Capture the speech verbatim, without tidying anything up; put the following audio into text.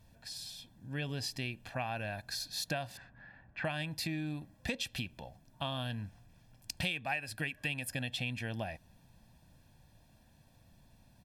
real estate products, stuff, trying to pitch people on, hey, buy this great thing, it's going to change your life.